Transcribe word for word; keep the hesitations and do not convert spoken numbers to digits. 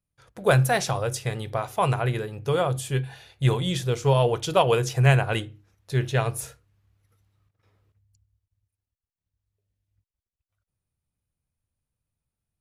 不管再少的钱，你把它放哪里了，你都要去有意识的说，哦，我知道我的钱在哪里，就是这样子。